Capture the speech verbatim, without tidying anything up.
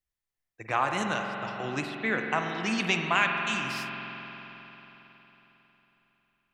The God in us, the Holy Spirit. I'm leaving my peace